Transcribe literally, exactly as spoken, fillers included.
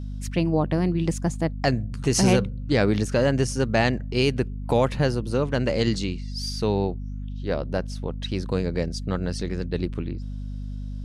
spraying water, and we'll discuss that. And this ahead. is a yeah, we'll discuss. And this is a ban A the court has observed and the L G. So yeah, that's what he's going against, not necessarily the Delhi police.